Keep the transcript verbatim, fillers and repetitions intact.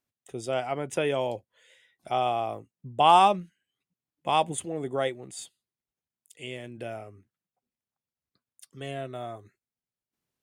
Because I'm going to tell y'all, uh, Bob, Bob was one of the great ones. And, um, man, um,